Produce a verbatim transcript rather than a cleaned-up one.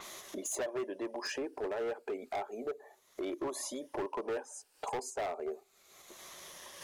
Il servait de débouché pour l'arrière-pays aride et aussi pour le commerce transsaharien.